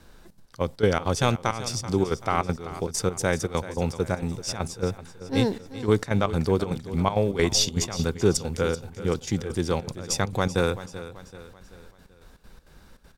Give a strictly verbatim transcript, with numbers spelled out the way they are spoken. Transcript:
哦，对啊，好像大家其实如果搭那个火车，在这个活动车站你下车，哎、嗯，就会看到很多这种以猫为形象的各种的有趣的这种、呃、相关的